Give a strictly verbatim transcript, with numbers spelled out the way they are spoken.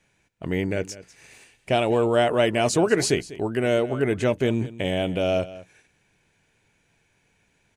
I mean, that's kind of where we're at right now. So we're going to see. We're going to we're going to jump in and uh,